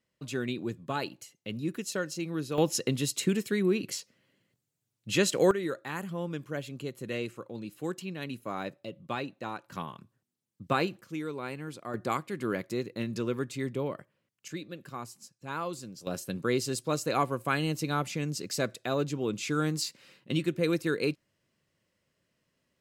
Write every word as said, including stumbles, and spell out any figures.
journey with Byte, and you could start seeing results in just two to three weeks. Just order your at-home impression kit today for only fourteen ninety-five at byte dot com. Byte clear aligners are doctor-directed and delivered to your door. Treatment costs thousands less than braces, plus they offer financing options, accept eligible insurance, and you could pay with your H